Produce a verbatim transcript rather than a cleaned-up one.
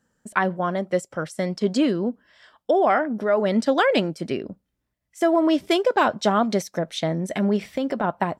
I wanted this person to do or grow into learning to do. So when we think about job descriptions and we think about that